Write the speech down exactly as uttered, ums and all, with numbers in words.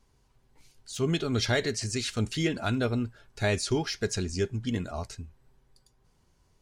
Somit unterscheidet sie sich von vielen anderen, teils hochspezialisierten Bienenarten.